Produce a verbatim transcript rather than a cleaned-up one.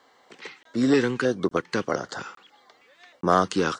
पीले रंग का एक दुपट्टा पड़ा था। माँ की